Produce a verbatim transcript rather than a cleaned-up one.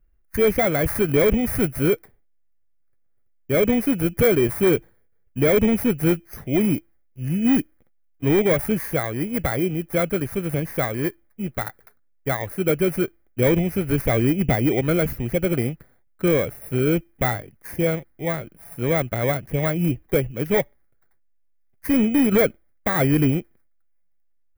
接下来是流通市值，流通市值这里是流通市值除以一亿，如果是小于一百亿，你只要这里设置成小于一百，表示的就是流通市值小于一百亿。我们来数一下这个零，个十百千万十万百万千万亿，对，没错。净利润大于零，